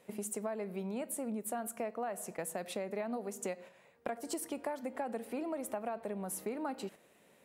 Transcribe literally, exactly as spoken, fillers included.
Фестиваля в Венеции «Венецианская классика», сообщает РИА Новости. Практически каждый кадр фильма реставраторы Мосфильма